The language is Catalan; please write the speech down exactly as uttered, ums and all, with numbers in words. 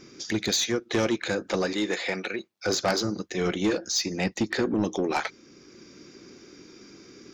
L'aplicació teòrica de la llei de Henry es basa en la teoria cinètica molecular.